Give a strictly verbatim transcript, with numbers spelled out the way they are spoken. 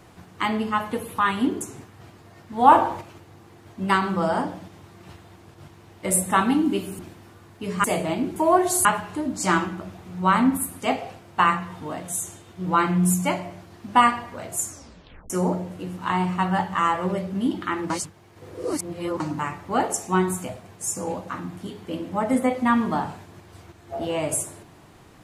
and we have to find what number is coming with you have seven. four have to jump one step backwards. One step backwards. So if I have an arrow with me, I'm going backwards one step. So I'm keeping. What is that number? Yes.